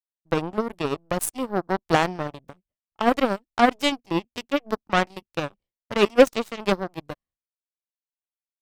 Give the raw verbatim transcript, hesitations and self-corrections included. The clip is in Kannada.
ಬೆಂಗಳೂರಿಗೆ ಬಸ್ಲಿ ಹೋಗೋ ಪ್ಲಾನ್ ಮಾಡಿದ್ದೆ. ಆದ್ರೆ ಅರ್ಜೆಂಟ್ಲಿ ಟಿಕೆಟ್ ಬುಕ್ ಮಾಡ್ಲಿಕ್ಕೆ ರೈಲ್ವೆ ಸ್ಟೇಷನ್ಗೆ ಹೋಗಿದ್ದೆ.